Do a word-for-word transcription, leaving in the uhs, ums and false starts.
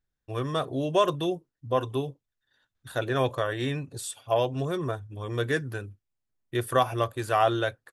مهمة. وبرضو برضو خلينا واقعيين، الصحاب مهمة مهمة جدا. يفرح لك، يزعل لك،